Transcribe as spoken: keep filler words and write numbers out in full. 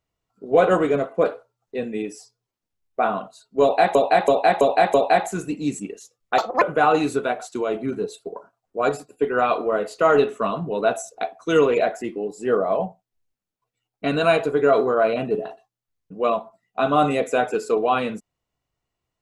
what are we going to put in these bounds? Well, x, well, x, well, x, well, x, well, x is the easiest. I, what values of x do I do this for? Well, I just have to figure out where I started from. Well, that's clearly x equals zero. And then I have to figure out where I ended at. Well, I'm on the x-axis, so y and